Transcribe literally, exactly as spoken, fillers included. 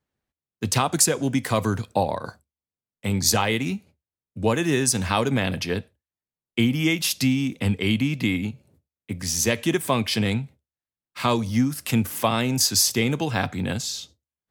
The topics that will be covered are anxiety, what it is and how to manage it, A D H D and A D D, executive functioning, how youth can find sustainable happiness,